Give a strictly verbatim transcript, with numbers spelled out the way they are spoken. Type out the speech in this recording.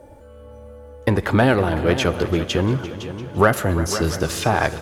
In the Khmer language of the region, references the fact